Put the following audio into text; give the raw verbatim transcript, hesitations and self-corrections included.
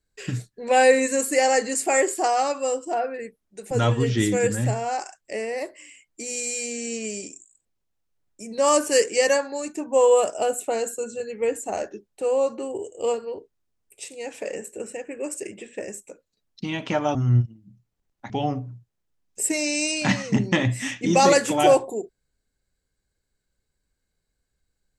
Mas assim, ela disfarçava, sabe? Fazia o Dava o jeito de jeito, né? disfarçar, é. E, e nossa, e era muito boa as festas de aniversário. Todo ano tinha festa. Eu sempre gostei de festa. Tinha aquela. Hum, bom, Sim! E isso é bala de claro. coco.